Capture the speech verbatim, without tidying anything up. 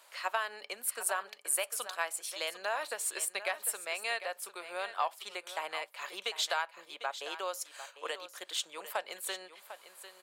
covern insgesamt sechsunddreißig Länder. Das ist eine ganze Menge. Dazu gehören auch viele kleine Karibikstaaten wie Barbados oder die britischen Jungferninseln.